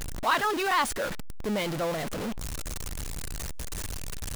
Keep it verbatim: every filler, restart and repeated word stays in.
Why don't you ask her? Demanded old Anthony.